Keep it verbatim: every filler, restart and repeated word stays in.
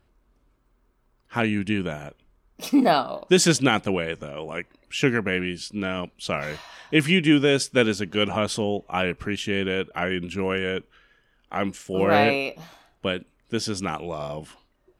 how you do that. No. This is not the way, though. Like, sugar babies, no, sorry. If you do this, that is a good hustle. I appreciate it. I enjoy it. I'm for right. it. But this is not love.